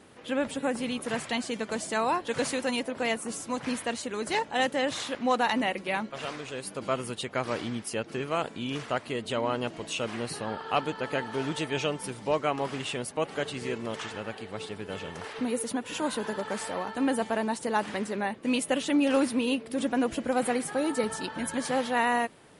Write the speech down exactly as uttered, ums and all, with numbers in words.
Żeby przychodzili coraz częściej do kościoła, że kościół to nie tylko jacyś smutni starsi ludzie, ale też młoda energia. Uważamy, że jest to bardzo ciekawa inicjatywa i takie działania potrzebne są, aby tak jakby ludzie wierzący w Boga mogli się spotkać i zjednoczyć na takich właśnie wydarzeniach. My jesteśmy przyszłością tego kościoła. To my za paręnaście lat będziemy tymi starszymi ludźmi, którzy będą przyprowadzali swoje dzieci. Więc myślę, że